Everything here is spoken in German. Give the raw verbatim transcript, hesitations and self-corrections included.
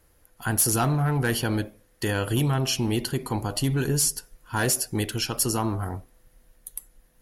Ein Zusammenhang, welcher mit der Riemannschen Metrik kompatibel ist, heißt metrischer Zusammenhang.